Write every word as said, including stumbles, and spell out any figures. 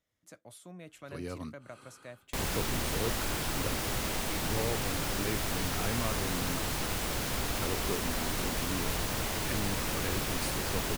osm je členem církve bratrské v Česku.